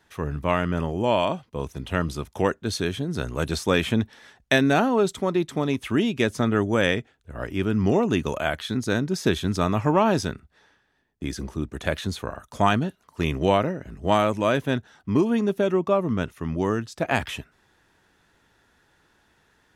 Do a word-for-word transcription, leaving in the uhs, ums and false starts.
for environmental law, both in terms of court decisions and legislation. And now, as twenty twenty-three gets underway, there are even more legal actions and decisions on the horizon. These include protections for our climate, clean water, and wildlife, and moving the federal government from words to action.